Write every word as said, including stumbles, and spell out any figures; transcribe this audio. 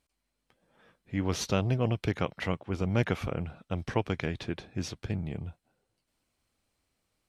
He was standing on a pickup truck with a megaphone and propagated his opinion.